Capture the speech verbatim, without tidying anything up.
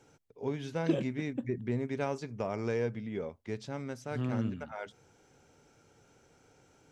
O yüzden gibi be- beni birazcık darlayabiliyor. Geçen mesela kendimi Hmm.